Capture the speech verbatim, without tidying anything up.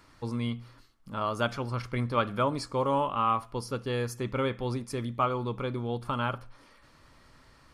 nervózny. Začal sa šprintovať veľmi skoro a v podstate z tej prvej pozície vypálil dopredu Wout van Aert.